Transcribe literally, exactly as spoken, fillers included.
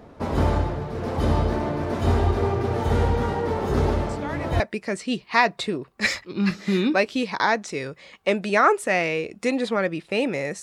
Started that because he had to. Mm-hmm. Like, he had to. And Beyonce didn't just want to be famous.